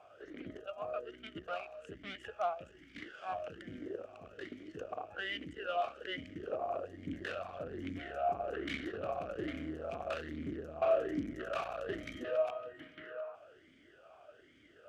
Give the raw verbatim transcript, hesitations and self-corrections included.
Surprise, surprise. Into the